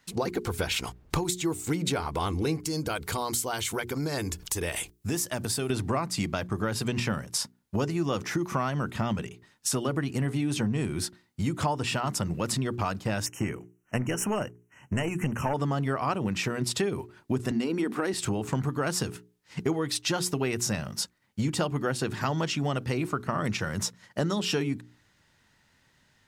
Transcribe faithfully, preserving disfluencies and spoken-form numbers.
like a professional. Post your free job on linkedin.com slash recommend today. This episode is brought to you by Progressive Insurance. Whether you love true crime or comedy, celebrity interviews or news, you call the shots on what's in your podcast queue. And guess what? Now you can call them on your auto insurance too with the Name Your Price tool from Progressive. It works just the way it sounds. You tell Progressive how much you want to pay for car insurance, and they'll show you.